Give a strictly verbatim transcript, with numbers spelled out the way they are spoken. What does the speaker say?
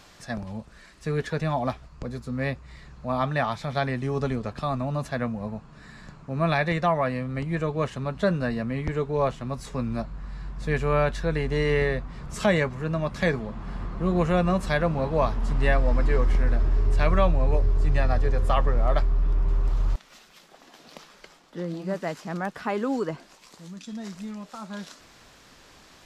采蘑菇。这回车停好了，我就准备我俺们俩上山里溜达溜达，看看能不能采着蘑菇。我们来这一道啊，也没遇着过什么镇子，也没遇着过什么村子，所以说车里的菜也不是那么太多。如果说能采着蘑菇啊，今天我们就有吃的；采不着蘑菇，今天呢就得砸脖了。这是一个在前面开路的。我们现在已经进入大山。